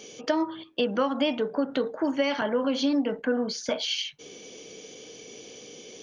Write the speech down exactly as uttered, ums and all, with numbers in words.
L'étang est bordé de coteaux couverts à l'origine de pelouses sèches.